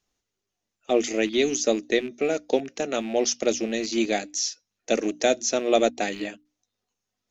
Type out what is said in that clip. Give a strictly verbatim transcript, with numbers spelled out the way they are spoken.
Els relleus del temple compten amb molts presoners lligats, derrotats en la batalla.